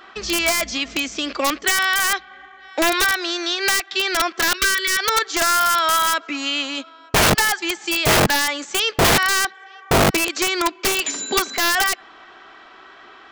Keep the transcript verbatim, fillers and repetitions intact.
Hoje é difícil encontrar uma menina que não trabalha no job. Todas viciadas em sentar, pedindo pix pros caras.